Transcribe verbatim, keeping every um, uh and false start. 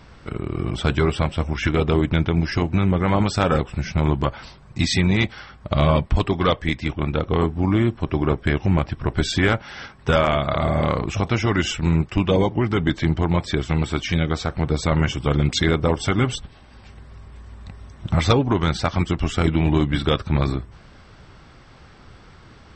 საჯარო სამსახურში გადავიდნენ და მუშაობდნენ, მაგრამ ამას არ აქვს მნიშვნელობა. ისინი ფოტოგრაფიით იყვნენ დაკავებული, ფოტოგრაფია იყო მათი პროფესია და სხვათა შორის თუ დავაკვირდებით ინფორმაციას, რომელსაც შინაგან საქმეთა სამინისტრო ძალიან მწირად ავრცელებს, არ საუბრობენ სახელმწიფო საიდუმლოების გათქმაზე.